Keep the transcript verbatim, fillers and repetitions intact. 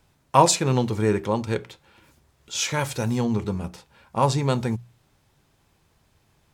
Als je een ontevreden klant hebt, schuif dat niet onder de mat. Als iemand een